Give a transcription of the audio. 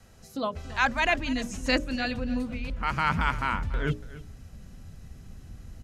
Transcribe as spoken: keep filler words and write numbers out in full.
flop. I'd rather be in a successful Hollywood movie. Ha ha ha ha.